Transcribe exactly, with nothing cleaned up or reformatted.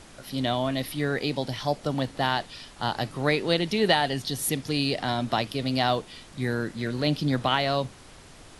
you know, and if you're able to help them with that, uh, a great way to do that is just simply um, by giving out your, your link in your bio.